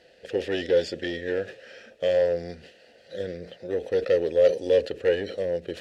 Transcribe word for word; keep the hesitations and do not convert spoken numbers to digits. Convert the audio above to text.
For, for you guys to be here. Um, and real quick, I would lo- love to pray uh, before